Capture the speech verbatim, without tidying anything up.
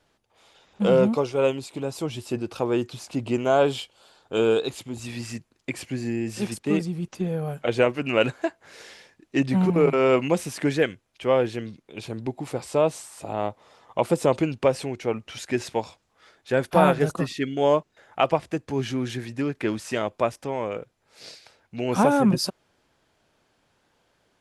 Euh, Mhm. Quand je vais à la musculation, j'essaie de travailler tout ce qui est gainage, euh, explosivisi- explosivité. Explosivité, ouais. Ah, j'ai un peu de mal. Et du coup, Mhm. euh, moi, c'est ce que j'aime. Tu vois, j'aime, j'aime beaucoup faire ça. Ça, en fait, c'est un peu une passion, tu vois, tout ce qui est sport. J'arrive pas à Ah, rester d'accord. chez moi, à part peut-être pour jouer aux jeux vidéo, qui est aussi un passe-temps. euh. Bon, ça, Ah, c'est mais ça,